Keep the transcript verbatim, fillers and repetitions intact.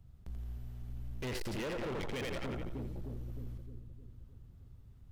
Estudiar por mi cuenta.